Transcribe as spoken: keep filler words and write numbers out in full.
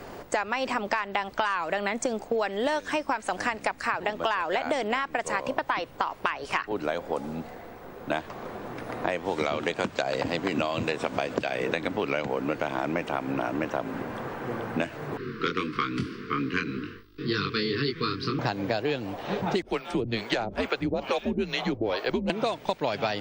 จะไม่ทำการดังกล่าวดังนั้นจึงควรเลิกให้ความสำคัญกับข่าวดังกล่าวและเดินหน้าประชาธิปไตยต่อไปค่ะพูดหลายหนนะให้พวกเราได้เข้าใจให้พี่น้องได้สบายใจท่านก็พูดหลายหนว่าทหารไม่ทำนานไม่ทำนะก็ต้องฟังฟังท่านอย่าไปให้ความสำคัญกับเรื่องที่คนส่วนหนึ่งอยากให้ปฏิวัติก็พูดเรื่องนี้อยู่บ่อยไอ้พวกนั้นก็ปล่อยไป